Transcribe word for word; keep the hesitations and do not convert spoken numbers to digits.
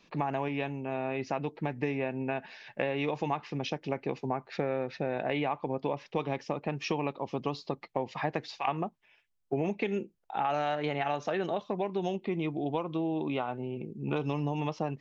معنويا، آه، يساعدوك ماديا، آه، يقفوا معاك في مشاكلك، يقفوا معاك في في اي عقبه تقف تواجهك، سواء كان في شغلك او في دراستك او في حياتك بصفه عامه. وممكن على يعني على صعيد اخر برضو ممكن يبقوا برضو، يعني نقدر نقول ان هم مثلا